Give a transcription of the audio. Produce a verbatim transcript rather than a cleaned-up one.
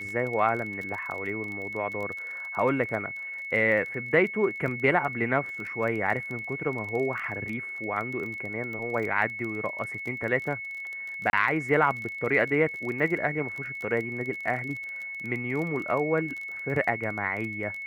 ازاي هو اعلى من اللي حواليه والموضوع دار. هقول لك انا، آه، في بدايته كان بيلعب لنفسه شويه، عارف، من كتر ما هو حريف وعنده امكانيه ان هو يعدي ويرقص اتنين تلاته، بقى عايز يلعب بالطريقه ديت. والنادي الاهلي ما فيهوش الطريقه دي. النادي الاهلي من يومه الاول فرقه جماعيه،